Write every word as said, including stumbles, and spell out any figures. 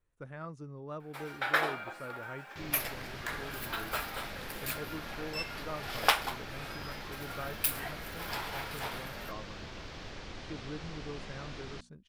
The hounds in the level that is road beside the high trees going to the boarding group, and Edward pulled up the dog cart so that Nancy might say goodbye to the next time she was in Sovereign. She had ridden with those hounds ever since